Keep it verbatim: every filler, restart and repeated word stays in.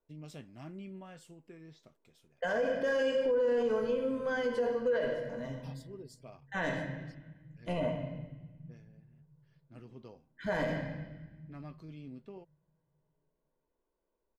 すいません、何人前想定でしたっけ、それ。大体これよにんまえ弱ぐらいですかね。あ、そうですか。はい。えええー、なるほど。はい。生クリームと